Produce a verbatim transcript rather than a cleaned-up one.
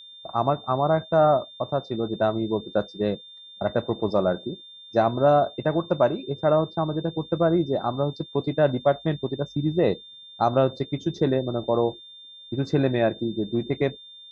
আমার আমার একটা কথা ছিল যেটা আমি বলতে চাচ্ছি যে আর একটা প্রপোজাল আর কি, যে আমরা এটা করতে পারি। এছাড়া হচ্ছে আমরা যেটা করতে পারি যে আমরা হচ্ছে প্রতিটা ডিপার্টমেন্ট প্রতিটা সিরিজে আমরা হচ্ছে কিছু ছেলে মনে করো কিছু ছেলে মেয়ে আর কি, যে দুই থেকে